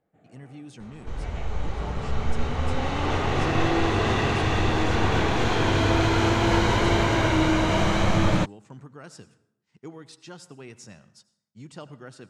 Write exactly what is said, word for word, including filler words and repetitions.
Interviews or news. From Progressive. It works just the way it sounds. You tell Progressive